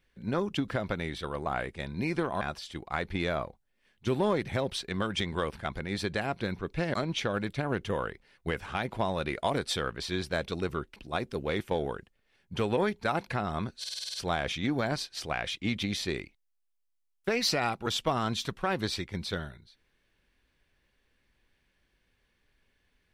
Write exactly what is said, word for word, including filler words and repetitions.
No two companies are alike, and neither are paths to I P O. Deloitte helps emerging growth companies adapt and prepare uncharted territory with high-quality audit services that deliver light the way forward. Deloitte.com slash US slash EGC. FaceApp responds to privacy concerns.